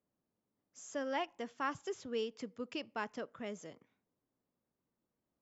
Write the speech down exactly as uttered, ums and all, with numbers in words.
select the fastest way to Bukit Batok Crescent